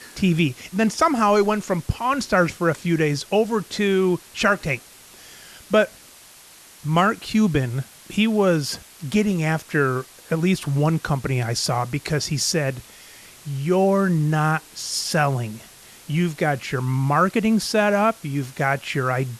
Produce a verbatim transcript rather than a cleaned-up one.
T V. And then somehow it went from Pawn Stars for a few days over to Shark Tank. But Mark Cuban, he was getting after at least one company I saw because he said, you're not selling. You've got your marketing set up. You've got your